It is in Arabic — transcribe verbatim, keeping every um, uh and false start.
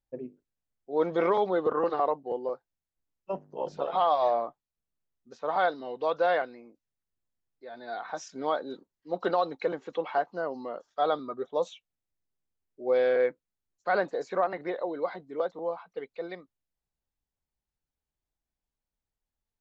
غريب. ونبرهم ويبرونا يا رب والله. بالظبط والله. بصراحه بصراحه الموضوع ده يعني يعني حاسس ان هو ممكن نقعد نتكلم فيه طول حياتنا وما فعلا ما بيخلصش. وفعلا تاثيره علينا كبير قوي. الواحد دلوقتي وهو حتى بيتكلم